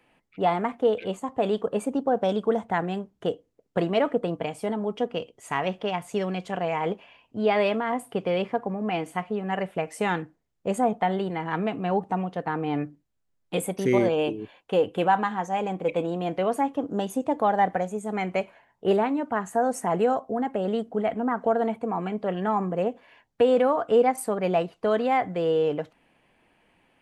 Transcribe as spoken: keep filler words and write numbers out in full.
Y además que esas películas, ese tipo de películas también que, primero que te impresiona mucho que sabes que ha sido un hecho real y además que te deja como un mensaje y una reflexión. Esas están lindas, a mí me me gusta mucho también ese tipo Sí, de, sí. que, que va más allá del entretenimiento. Y vos sabés que me hiciste acordar precisamente, el año pasado salió una película, no me acuerdo en este momento el nombre, pero era sobre la historia de los